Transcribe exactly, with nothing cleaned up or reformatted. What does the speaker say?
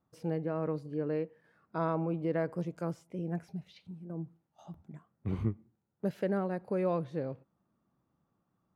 se nedělal rozdíly a můj děda jako říkal, jinak jsme všichni jenom hopna. Ve finále jako jo, že jo.